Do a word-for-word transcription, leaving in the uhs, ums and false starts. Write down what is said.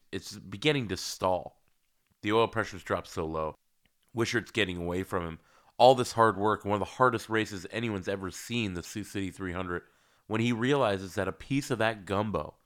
it's beginning to stall. The oil pressure's dropped so low. Wishart's getting away from him. All this hard work, one of the hardest races anyone's ever seen, the Sioux City three hundred, when he realizes that a piece of that gumbo